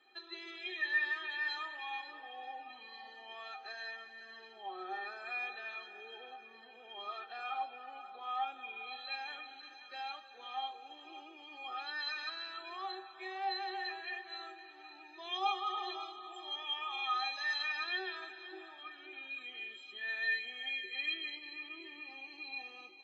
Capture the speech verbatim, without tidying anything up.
ديارهم وأموالهم وأرضا لم تطئوها وكان الله على كل شيء